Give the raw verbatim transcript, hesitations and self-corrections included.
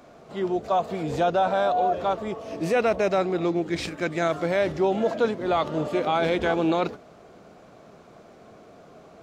कि वो काफ़ी ज़्यादा है और काफ़ी ज़्यादा तादाद में लोगों की शिरकत यहाँ पे है जो मुख्तलिफ इलाकों से आए हैं, चाहे वो नॉर्थ